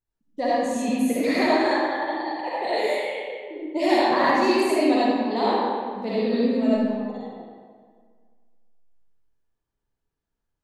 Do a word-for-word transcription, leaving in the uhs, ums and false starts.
चीज अजीब से मत बोलना, बिल्कुल भी मत बोलना।